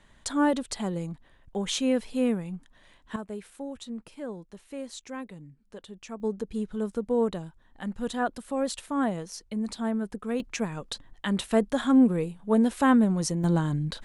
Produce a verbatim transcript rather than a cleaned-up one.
tired of telling, or she of hearing, how they fought and killed the fierce dragon that had troubled the people of the border, and put out the forest fires in the time of the great drought, and fed the hungry when the famine was in the land.